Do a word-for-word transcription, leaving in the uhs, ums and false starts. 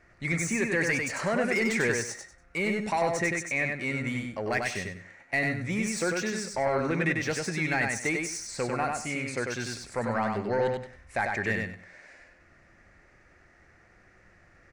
you can see that there's a ton of interest in politics and in the election. And these searches are limited just to the United States, so we're not seeing searches from around the world factored in.